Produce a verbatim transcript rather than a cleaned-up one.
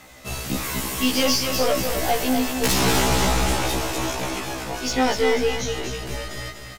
You just put, I think he's not doing it.